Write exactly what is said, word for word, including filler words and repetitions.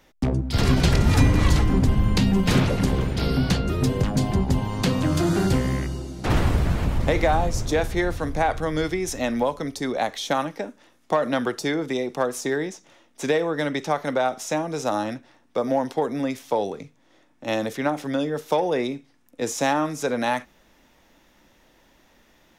Hey guys, Jeff here from Pat Pro Movies, and welcome to Actionika, part number two of the eight-part series. Today we're going to be talking about sound design, but more importantly, Foley. And if you're not familiar, Foley is sounds that an act